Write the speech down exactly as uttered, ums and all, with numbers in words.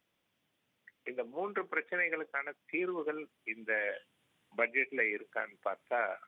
இந்த மூன்று பிரச்சனைகளுக்கான தீர்வுகள் இந்த பட்ஜெட்ல இருக்கான்னு பார்த்தா